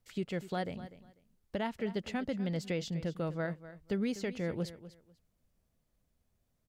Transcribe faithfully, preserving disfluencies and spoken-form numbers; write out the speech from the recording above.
future flooding. But after the Trump administration took over, the researcher was